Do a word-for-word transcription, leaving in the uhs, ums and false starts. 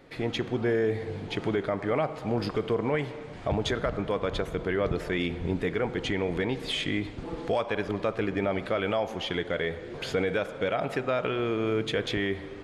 E început de, început de campionat, mulți jucători noi. Am încercat în toată această perioadă să-i integrăm pe cei nou veniți și poate rezultatele din amicale n-au fost cele care să ne dea speranțe, dar ceea ce